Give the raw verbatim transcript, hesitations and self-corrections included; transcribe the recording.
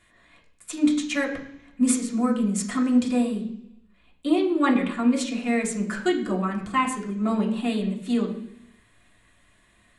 Seemed to chirp, "Missus Morgan is coming today." Anne wondered how Mister Harrison could go on placidly mowing hay in the field.